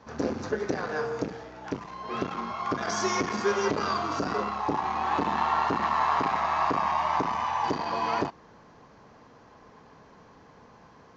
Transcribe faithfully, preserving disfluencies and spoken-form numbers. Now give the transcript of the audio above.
Let's bring it down now. Merci infiniment.